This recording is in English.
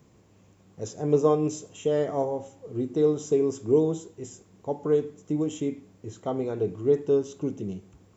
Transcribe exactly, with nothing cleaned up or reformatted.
as Amazon's share of retail sales grows its corporate stewardship is coming under greater scrutiny